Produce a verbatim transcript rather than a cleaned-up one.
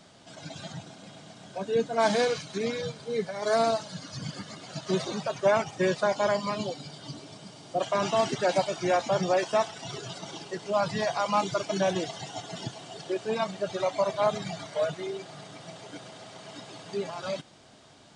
Kemudian terakhir di Wihara Dusun Tegal, Desa Karangmangu. Terpantau tidak ada kegiatan Waisak, situasi aman terkendali. Itu yang bisa dilaporkan dari Wihara.